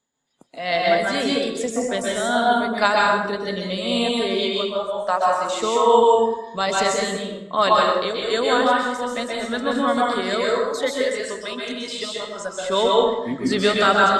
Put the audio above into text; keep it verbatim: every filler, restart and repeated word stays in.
É, mas e aí, o que vocês estão pensando no mercado do entretenimento? E aí, quando vão voltar a fazer show? Vai ser assim, olha, eu, eu acho que vocês pensam da mesma forma que eu. Com certeza, eu estou bem triste de não fazer show. Inclusive, eu estava